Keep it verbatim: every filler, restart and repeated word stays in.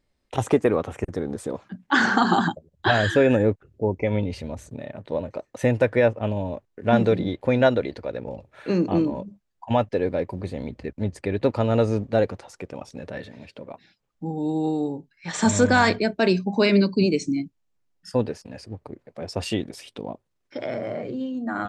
助けてるは助けてるんですよ。あはい、そういうのよく光景目にしますね。あとはなんか洗濯や、あの、ランドリー、コインランドリーとかでも、うんうあの、ん。困ってる外国人見て、見つけると必ず誰か助けてますね、タイ人の人が。おお、いや、さすが、うん。やっぱり微笑みの国ですね。そうですね、すごくやっぱ優しいです、人は。へえ、いいな